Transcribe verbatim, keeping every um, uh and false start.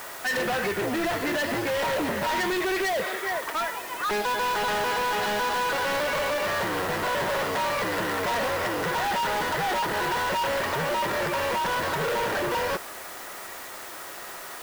सीधा सीधा सीधे आगे मिल करके